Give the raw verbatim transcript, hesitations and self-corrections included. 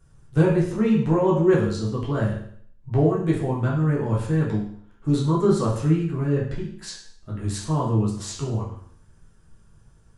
There be three broad rivers of the plain, born before memory or fable, whose mothers are three grey peaks, and whose father was the storm.